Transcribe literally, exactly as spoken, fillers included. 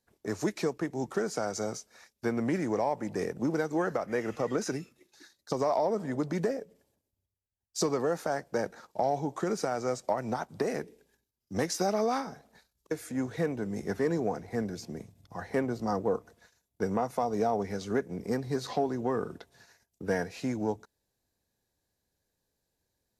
If we kill people who criticize us, then the media would all be dead. We wouldn't have to worry about negative publicity because all of you would be dead. So the very fact that all who criticize us are not dead makes that a lie. If you hinder me, if anyone hinders me or hinders my work, then my Father Yahweh has written in his holy word that he will